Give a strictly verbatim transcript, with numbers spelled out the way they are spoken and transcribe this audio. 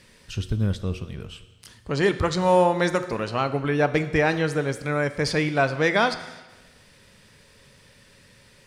su estreno en Estados Unidos. Pues sí, el próximo mes de octubre se van a cumplir ya veinte años del estreno de C S I Las Vegas.